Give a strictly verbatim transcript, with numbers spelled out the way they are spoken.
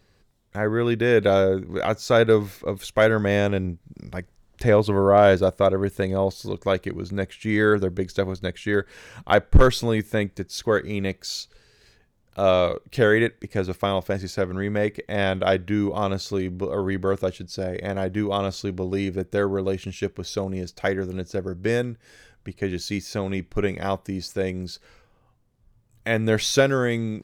I really did. Uh, outside of, of Spider-Man and like Tales of Arise, I thought everything else looked like it was next year. Their big stuff was next year. I personally think that Square Enix uh, carried it because of Final Fantasy seven Remake, and I do honestly, or Rebirth, I should say, and I do honestly believe that their relationship with Sony is tighter than it's ever been, because you see Sony putting out these things, and they're centering